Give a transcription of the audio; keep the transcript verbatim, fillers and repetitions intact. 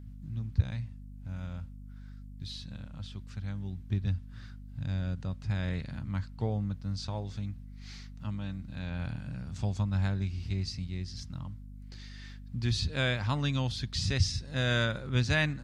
noemt hij. Uh, dus uh, als je ook voor hem wilt bidden, uh, dat hij uh, mag komen met een zalving. Amen. Uh, vol van de Heilige Geest in Jezus' naam. Dus uh, handeling hoofdstuk zes. Uh, we zijn